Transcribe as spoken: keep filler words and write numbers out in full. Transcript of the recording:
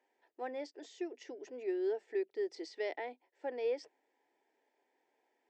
hvor næsten syv tusind jøder flygtede til Sverige for næsen